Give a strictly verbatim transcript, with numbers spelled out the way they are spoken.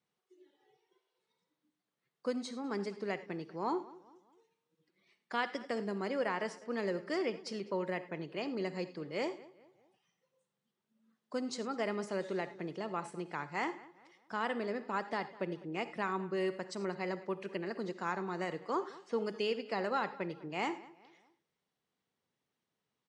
கொஞ்சமாக மஞ்சள் தூள் ஆட் பண்ணிக்குவோம். காற்றுக்கு தகுந்த மாதிரி ஒரு அரை ஸ்பூன் அளவுக்கு ரெட் சில்லி பவுடர் ஆட் பண்ணிக்கிறேன். மிளகாய் தூள், கொஞ்சமாக கரம் மசாலா தூள் ஆட் பண்ணிக்கலாம் வாசனைக்காக. காரம் எல்லாமே பார்த்து ஆட் பண்ணிக்கோங்க. கிராம்பு, பச்சை மிளகாய் எல்லாம் போட்டிருக்கனால கொஞ்சம் காரமாக தான் இருக்கும். ஸோ உங்கள் தேவைக்கு அளவு ஆட் பண்ணிக்கோங்க.